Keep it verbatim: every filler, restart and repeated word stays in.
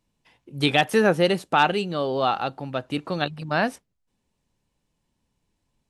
¿Llegaste a hacer sparring o a, a combatir con alguien más?